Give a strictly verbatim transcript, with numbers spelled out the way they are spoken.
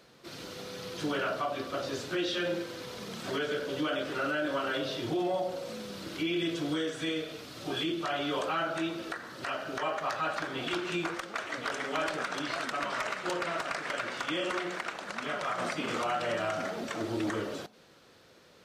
tuwe na public participation, tuweze kujua ni kina nani wanaishi humo, ili tuweze kulipa hiyo ardhi na kuwapa hati miliki ili watu kuishi kama makota katika nchi yenu miaka hamsini baada ya uhuru wetu.